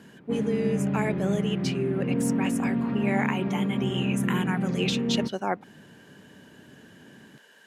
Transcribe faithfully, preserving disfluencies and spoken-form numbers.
We lose our ability to express our queer identities and our relationships with our